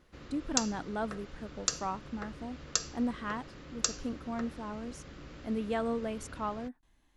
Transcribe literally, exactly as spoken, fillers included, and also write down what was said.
Do put on that lovely purple frock, Martha, and the hat with the pink cornflowers, and the yellow lace collar.